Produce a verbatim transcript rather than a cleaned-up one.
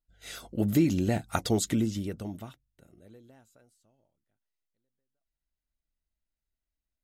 och ville att hon skulle ge dem vatten eller läsa en saga.